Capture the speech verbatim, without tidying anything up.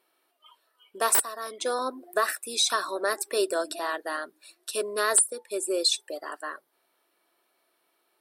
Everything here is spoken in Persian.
و سرانجام وقتی شهامت پیدا کردم که نزد پزشک بروم